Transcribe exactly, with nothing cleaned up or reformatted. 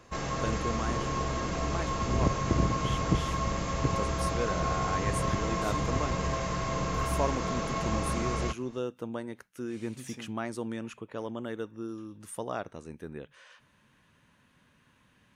Tanto ou mais, mais do que logo. Estás a perceber? Há essa realidade também. A forma como tu pronuncias ajuda também a que te identifiques Sim. mais ou menos com aquela maneira de, de falar, estás a entender?